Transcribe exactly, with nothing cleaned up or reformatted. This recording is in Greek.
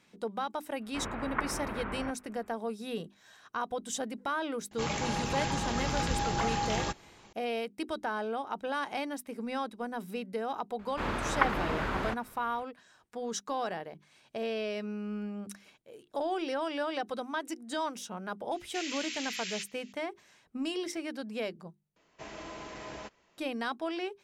τον Πάπα Φραγκίσκου που είναι επίσης Αργεντίνος στην καταγωγή, από τους αντιπάλους του που η Juventus ανέβασε στο Twitter, ε, τίποτα άλλο, απλά ένα στιγμιότυπο, ένα βίντεο από γκολ που τους έβαλε, από ένα φάουλ που σκόραρε. Ε, όλοι, όλοι, όλοι, από τον Magic Johnson, από όποιον μπορείτε να φανταστείτε, μίλησε για τον Diego. Και η Νάπολη